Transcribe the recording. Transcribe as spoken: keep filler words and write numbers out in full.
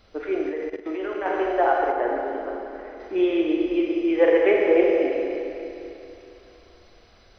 En fin, tuvieron una agenda apretadísima. Y, y, y de repente